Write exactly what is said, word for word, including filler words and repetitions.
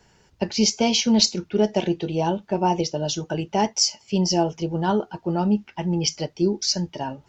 Existeix una estructura territorial que va des de les localitats fins al Tribunal Econòmic Administratiu Central.